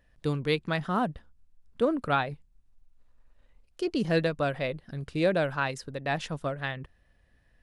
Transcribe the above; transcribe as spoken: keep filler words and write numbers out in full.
Don't break my heart. Don't cry. Kitty held up her head and cleared her eyes with a dash of her hand.